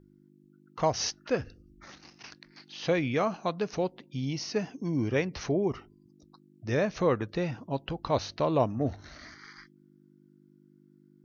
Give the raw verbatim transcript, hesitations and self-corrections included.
Kaste. Søya hadde fått i seg ureint fôr. Det førte til at hun kastet lammo.